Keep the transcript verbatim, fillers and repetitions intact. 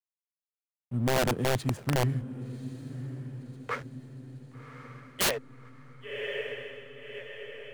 Mod eighty-three.